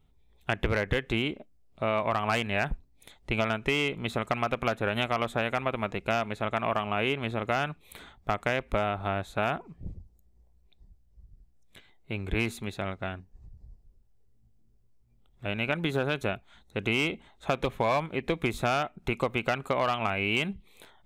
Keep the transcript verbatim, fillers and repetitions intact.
ada berada di uh, orang lain ya. Tinggal nanti misalkan mata pelajarannya, kalau saya kan matematika, misalkan orang lain misalkan pakai bahasa Inggris misalkan. Nah ini kan bisa saja. Jadi satu form itu bisa dikopikan ke orang lain